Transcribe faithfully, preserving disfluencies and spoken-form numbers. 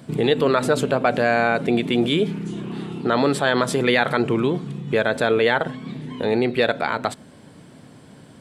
Ini tunasnya sudah pada tinggi-tinggi, namun saya masih liarkan dulu biar aja liar. Yang ini biar ke atas.